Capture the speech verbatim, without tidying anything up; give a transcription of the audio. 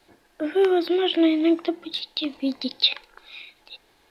Вы, возможно, иногда будете видеть